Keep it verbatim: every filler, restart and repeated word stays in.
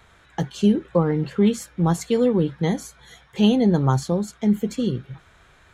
Acute or increased muscular weakness, pain in the muscles, and fatigue.